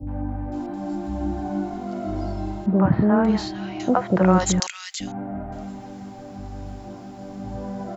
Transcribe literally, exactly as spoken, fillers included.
Босая авторадио.